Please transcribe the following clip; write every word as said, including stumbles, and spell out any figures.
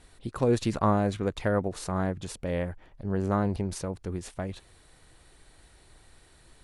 He closed his eyes with a terrible sigh of despair and resigned himself to his fate.